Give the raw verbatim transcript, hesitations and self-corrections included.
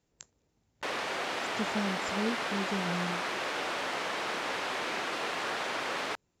стефан цвейг медиана